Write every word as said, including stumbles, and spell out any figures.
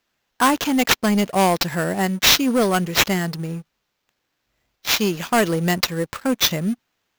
I can explain it all to her, and she will understand me." She hardly meant to reproach him,